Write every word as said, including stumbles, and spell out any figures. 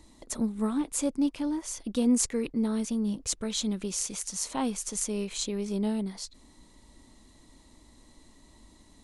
"It's all right," said Nicholas, again scrutinising the expression of his sister's face to see if she was in earnest.